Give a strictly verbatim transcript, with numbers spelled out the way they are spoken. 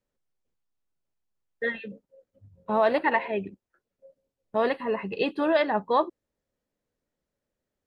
طيب، هقول لك على حاجه هقول لك على حاجه ايه طرق العقاب؟